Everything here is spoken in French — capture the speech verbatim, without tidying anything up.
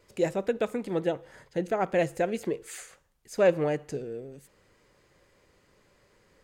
Parce qu'il y a certaines personnes qui vont dire j'ai envie de faire appel à ce service, mais pff, soit elles vont être euh,